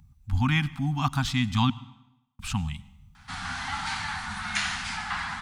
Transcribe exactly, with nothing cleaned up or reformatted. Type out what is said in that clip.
ভোরের পূব আকাশে জল সময়।